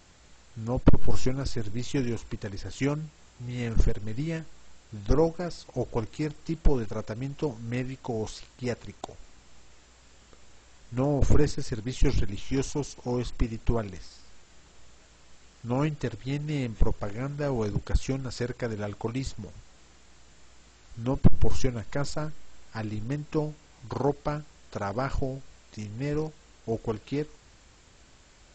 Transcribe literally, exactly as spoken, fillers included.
No proporciona servicio de hospitalización, ni enfermería, drogas o cualquier tipo de tratamiento médico o psiquiátrico. No ofrece servicios religiosos o espirituales. No interviene en propaganda o educación acerca del alcoholismo. No proporciona casa, alimento, ropa, trabajo, dinero o cualquier